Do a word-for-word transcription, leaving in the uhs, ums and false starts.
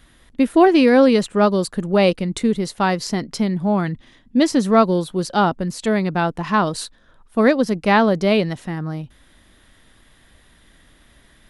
Before the earliest Ruggles could wake and toot his five-cent tin horn, Missus Ruggles was up and stirring about the house, for it was a gala day in the family.